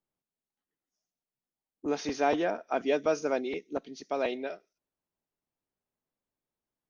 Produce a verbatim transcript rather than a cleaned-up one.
La cisalla aviat va esdevenir la principal eina